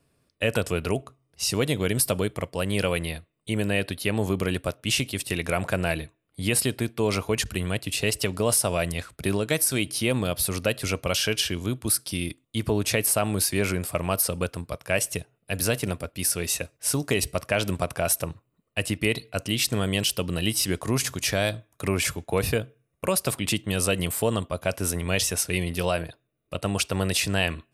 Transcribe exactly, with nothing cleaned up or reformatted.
Это твой друг. Сегодня говорим с тобой про планирование. Именно эту тему выбрали подписчики в телеграм-канале. Если ты тоже хочешь принимать участие в голосованиях, предлагать свои темы, обсуждать уже прошедшие выпуски и получать самую свежую информацию об этом подкасте, обязательно подписывайся. Ссылка есть под каждым подкастом. А теперь отличный момент, чтобы налить себе кружечку чая, кружечку кофе, просто включить меня задним фоном, пока ты занимаешься своими делами. Потому что мы начинаем.